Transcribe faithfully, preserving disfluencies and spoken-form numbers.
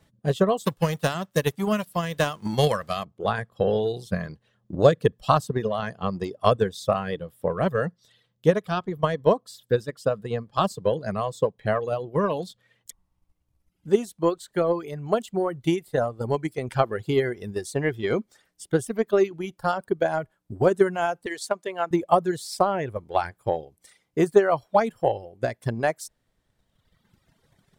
I should also point out that if you want to find out more about black holes and what could possibly lie on the other side of forever, get a copy of my books, Physics of the Impossible and also Parallel Worlds. These books go in much more detail than what we can cover here in this interview. Specifically, we talk about whether or not there's something on the other side of a black hole. Is there a white hole that connects